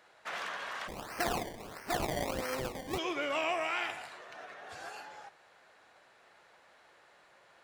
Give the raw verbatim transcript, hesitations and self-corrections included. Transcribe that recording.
Moving all right.